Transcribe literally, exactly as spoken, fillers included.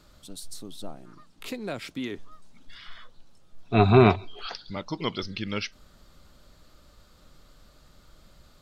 zu sein. Kinderspiel. Aha. Mal gucken, ob das ein Kinderspiel